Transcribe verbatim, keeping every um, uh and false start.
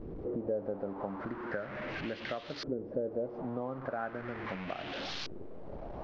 de, de, del conflicte, les tropes franceses no entraren en combat.